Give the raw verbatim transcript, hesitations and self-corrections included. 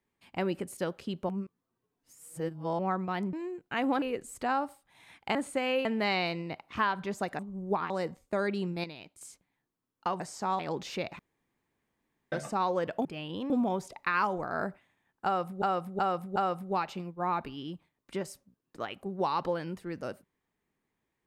and we could still keep them civil or mundane, I want to get stuff and say, and then have just like a wild thirty minutes of a solid shit, a solid almost hour of of of of watching Robbie just like wobbling through the